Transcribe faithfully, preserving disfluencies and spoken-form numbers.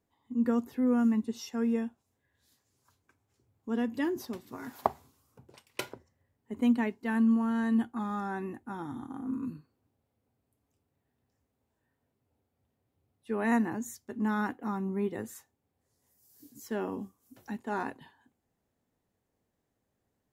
and go through them and just show you what I've done so far. I think I've done one on um, Joanna's, but not on Rita's. So I thought